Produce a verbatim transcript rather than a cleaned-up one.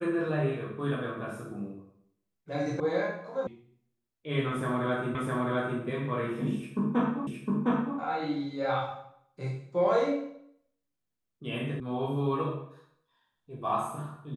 prendere l'aereo, poi l'abbiamo perso comunque. Dai, tipo, eh, come... E non siamo arrivati, non siamo arrivati in tempo a Reykjavik. Aia. E poi? Niente, nuovo volo e basta.